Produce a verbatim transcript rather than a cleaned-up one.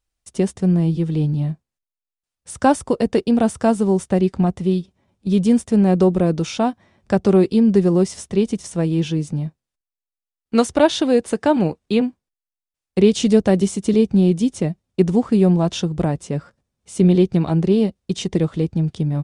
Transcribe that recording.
естественное явление. Сказку эту им рассказывал старик Матвей, единственная добрая душа, которую им довелось встретить в своей жизни. Но спрашивается, кому им? Речь идет о десятилетней Эдите и двух ее младших братьях, семилетнем Андрее и четырехлетнем Киме.